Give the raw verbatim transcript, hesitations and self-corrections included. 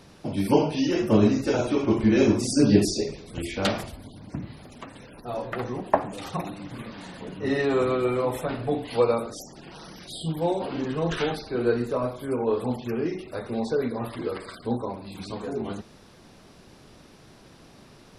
du vampire dans la littérature populaire au dix-neuvième siècle. Richard. Alors, bonjour. Et euh, enfin, bon, voilà. Souvent, les gens pensent que la littérature vampirique a commencé avec Dracula, donc en dix-huit cent quatre-vingt-dix.